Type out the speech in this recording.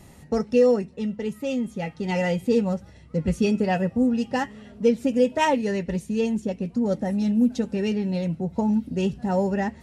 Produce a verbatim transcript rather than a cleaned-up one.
Porque hoy, en presencia, a quien agradecemos, del Presidente de la República, del Secretario de Presidencia, que tuvo también mucho que ver en el empujón de esta obra,